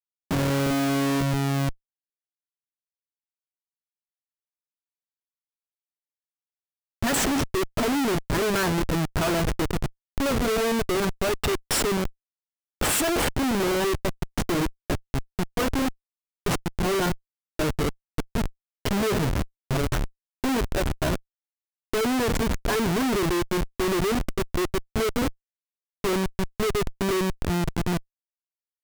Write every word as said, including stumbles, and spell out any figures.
Herzlich willkommen mit einmaligen Powerfit. Wir wollen den heute zum fünften Mal heute ist Paula heute Tieren auf Unöffner, denn es ist ein Hundeleben ohne Hund und wir